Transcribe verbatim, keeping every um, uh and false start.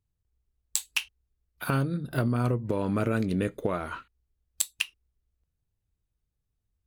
An amaro bongo ma rangine kwar